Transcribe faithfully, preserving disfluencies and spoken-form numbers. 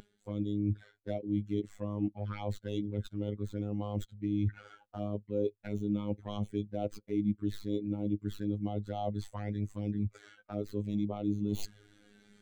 funding that we get from Ohio State Wexner Medical Center, Moms to Be. Uh, but as a nonprofit, that's eighty percent, ninety percent of my job is finding funding. Uh, so if anybody's listening,